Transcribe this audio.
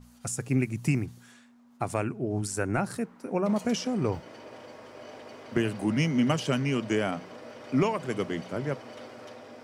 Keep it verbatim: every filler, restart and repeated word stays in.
עסקים לגיטימיים. אבל הוא זנח את עולם הפשע? לא. בארגונים, ממה שאני יודע, לא רק לגבי איטליה,